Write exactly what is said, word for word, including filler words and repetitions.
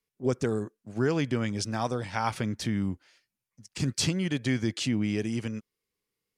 what they're really doing is now they're having to continue to do the Q E at even